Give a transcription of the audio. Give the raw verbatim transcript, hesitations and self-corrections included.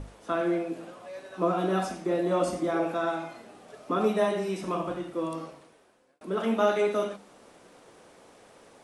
sa aming mga anak, si Benyo, si Bianca, Mami, Daddy, sa mga kapatid ko. Malaking bagay ito.